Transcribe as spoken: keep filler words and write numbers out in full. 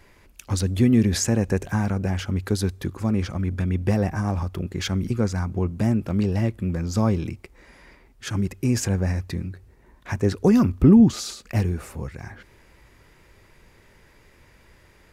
az a gyönyörű szeretet áradás, ami közöttük van, és amiben mi beleállhatunk, és ami igazából bent a mi lelkünkben zajlik, és amit észrevehetünk, hát ez olyan plusz erőforrás.